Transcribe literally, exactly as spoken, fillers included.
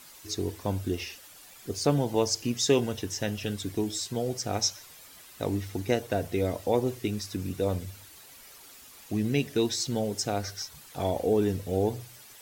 to accomplish. But some of us give so much attention to those small tasks that we forget that there are other things to be done. We make those small tasks our all in all,